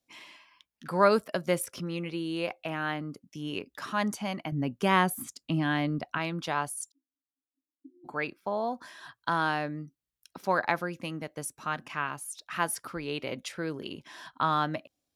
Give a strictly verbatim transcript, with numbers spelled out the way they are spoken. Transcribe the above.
growth of this community and the content and the guest. And I'm just grateful um, for everything that this podcast has created, truly. Um,